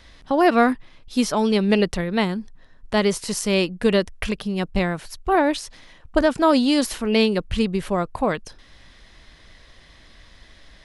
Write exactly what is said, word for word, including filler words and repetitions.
However, he's only a military man, that is to say, good at clicking a pair of spurs, but of no use for laying a plea before a court.